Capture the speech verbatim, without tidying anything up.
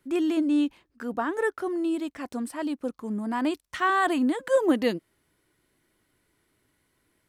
दिल्लीनि गोबां रोखोमनि रैखाथुमसालिफोरखौ नुनानै थारैनो गोमोदों!